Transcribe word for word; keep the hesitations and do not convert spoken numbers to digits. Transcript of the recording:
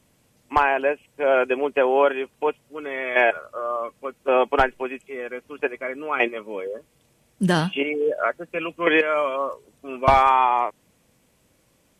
mai ales că de multe ori poți pune, poți pune la dispoziție resurse de care nu ai nevoie. Da. Și aceste lucruri cumva